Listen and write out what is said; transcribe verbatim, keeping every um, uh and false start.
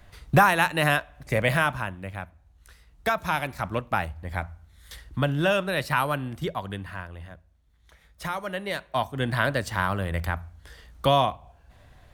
ได้แล้วนะฮะเสียไป ห้าพัน นะครับก็พากันขับรถไปนะครับมันเริ่มตั้งแต่เช้าวันที่ออกเดินทางเลยครับเช้าวันนั้นเนี่ยออกเดินทางตั้งแต่เช้าเลยนะครับก็